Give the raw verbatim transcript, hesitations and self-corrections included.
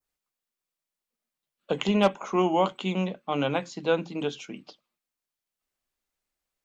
A cleanup crew working on an accident in the street.